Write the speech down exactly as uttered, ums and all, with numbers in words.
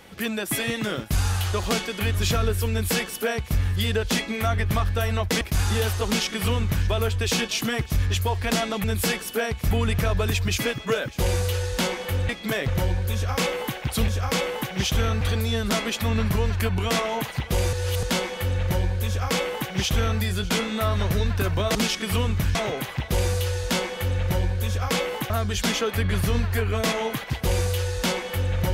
in der Szene. Doch heute dreht sich alles um den Sixpack. Jeder Chicken Nugget macht einen auf Big. Ihr ist doch nicht gesund, weil euch der Shit schmeckt. Ich brauch keinen anderen um den Sixpack. Bolika, weil ich mich fit rap. Big Mac, zum mich stören, trainieren hab ich nur nen Grund gebraucht. Mich stören diese dünnen Arme und der Bart nicht gesund auch. Hab ich mich heute gesund geraucht.